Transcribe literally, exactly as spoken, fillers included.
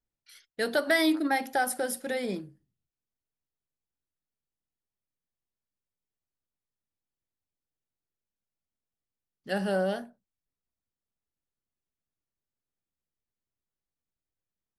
Eu tô bem, como é que tá as coisas por aí? Aham.